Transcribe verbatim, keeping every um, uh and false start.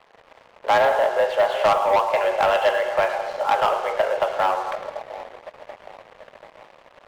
Diners at this restaurant who walk in with allergen requests are not greeted with a frown.